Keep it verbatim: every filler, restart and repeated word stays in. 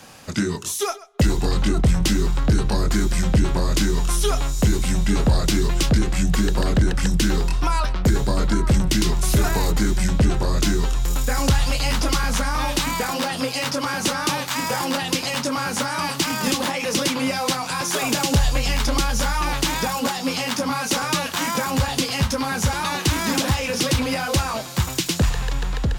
I dip. Dip, I dip, you dip. Dip, I dip, you dip, I dip. Dip, you dip, I dip. Dip, you dip, I dip, you dip. Dip, I dip, you dip. Dip, I dip, you dip, I dip. Don't let me into my zone. Don't let me into my zone. Don't let me into my zone. You haters, leave me alone. I say don't let me into my zone. Don't let me into my zone. Don't let me into my zone. You haters, leave me alone.